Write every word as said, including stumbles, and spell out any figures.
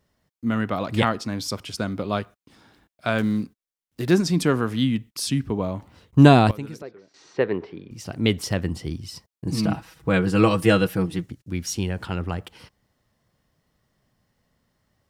memory about like yeah. character names and stuff just then, but like um, it doesn't seem to have reviewed super well. No, I think it's like seventies, like mid seventies and mm. stuff. Whereas a lot of the other films we've seen are kind of like